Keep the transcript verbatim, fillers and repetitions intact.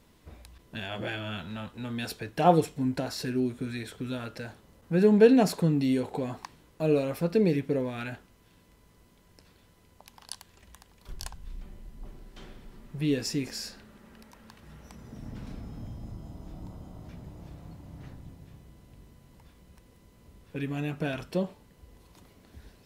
Eh vabbè, ma no, non mi aspettavo spuntasse lui così, scusate. Vedo un bel nascondio qua. Allora, fatemi riprovare. Via, Six. Rimane aperto.